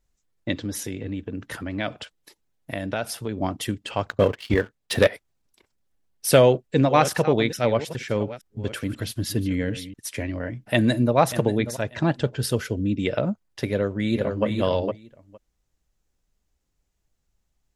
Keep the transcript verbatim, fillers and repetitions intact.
intimacy, and even coming out. And that's what we want to talk about here today. So in the well, last couple of weeks, I watched the show between Christmas and New Year's. It's January. And in the last couple of weeks, I kind of took to social media to get a read on what y'all